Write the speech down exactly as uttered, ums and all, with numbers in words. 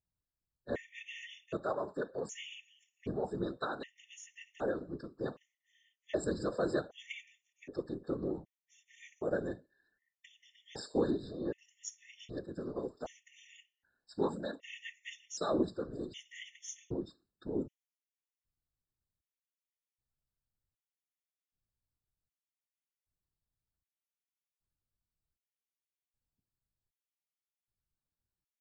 Eu estava um tempo movimentado, trabalhando muito tempo. Às vezes eu fazia corrida, estou tentando agora, né? As corridinhas, tentando voltar. Esse movimento, saúde também, saúde, tudo.